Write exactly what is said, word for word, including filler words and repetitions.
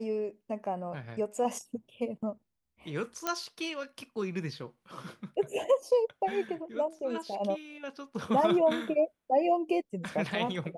いう、なんかあの、はいはい。四つ足系の、四つ足系は結構いるでしょ。四つ足いっぱいいるけど、四なんていうんですか、つ足あの、系はちょっと ライオン系ライオン系っていうんですか、ライオン